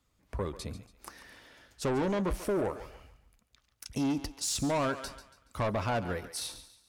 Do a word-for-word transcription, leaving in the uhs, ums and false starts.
protein. So rule number four, eat smart carbohydrates.